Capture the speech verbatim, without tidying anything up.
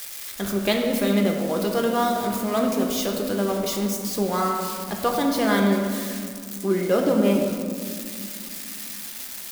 אנחנו כן לפעמים מדברות אותו דבר, אנחנו לא מתלבשות אותו דבר בשום צורה. התוכן שלנו הוא לא דומה.